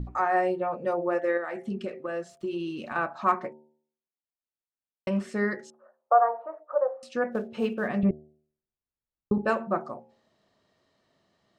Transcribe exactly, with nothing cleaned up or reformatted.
I don't know whether, I think it was the uh, pocket inserts, but I just put a strip of paper under the belt buckle.